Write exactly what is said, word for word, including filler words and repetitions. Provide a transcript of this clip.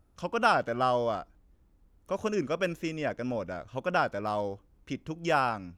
เขาก็ด่าแต่เราอ่ะก็คนอื่นก็เป็นซีเนียร์กันหมดอ่ะเขาก็ด่าแต่เราผิดทุกอย่าง